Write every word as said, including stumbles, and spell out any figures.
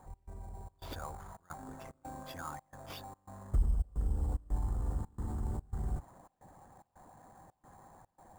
self-replicating giants.